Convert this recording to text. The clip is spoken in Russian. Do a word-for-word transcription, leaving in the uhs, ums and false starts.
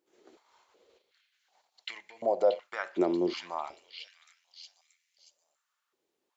Турбомода пять нам нужна.